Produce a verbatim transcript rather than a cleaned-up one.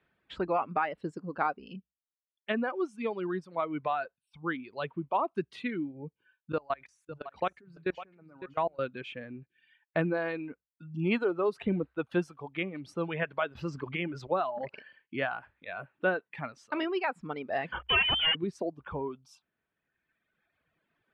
actually go out and buy a physical copy. And that was the only reason why we bought three. Like, we bought the two, the like the, the collector's edition and the Regala edition, and then neither of those came with the physical game, so then we had to buy the physical game as well. Right. Yeah, yeah, that kind of sucks. I mean, we got some money back. We sold the codes.